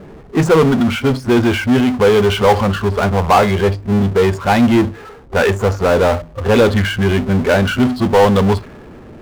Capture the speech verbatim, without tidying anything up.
Ist aber mit einem Schlips sehr, sehr schwierig, weil ja der Schlauchanschluss einfach waagerecht in die Base reingeht. Da ist das leider relativ schwierig, einen geilen Schliff zu bauen. Da muss